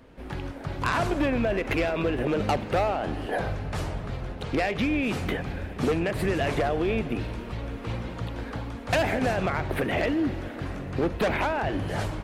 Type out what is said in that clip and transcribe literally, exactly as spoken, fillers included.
عبد الملك يا ملهم الأبطال، يا جيد من نسل الأجاويدي، احنا معك في الحل والترحال.